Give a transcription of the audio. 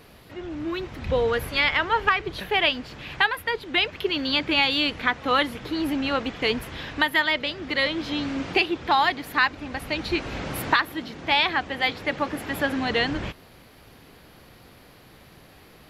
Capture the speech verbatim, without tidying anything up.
Muito boa, assim, é uma vibe diferente. É uma cidade bem pequenininha, tem aí quatorze, quinze mil habitantes, mas ela é bem grande em território, sabe? Tem bastante espaço de terra, apesar de ter poucas pessoas morando.